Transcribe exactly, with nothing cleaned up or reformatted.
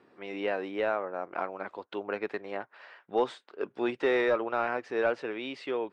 mi día a día, ¿verdad? Algunas costumbres que tenía. ¿Vos eh, pudiste alguna vez acceder al servicio?